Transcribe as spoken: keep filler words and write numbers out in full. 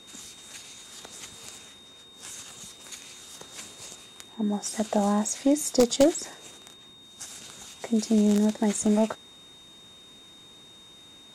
Almost at the last few stitches. Continuing with my single crochet.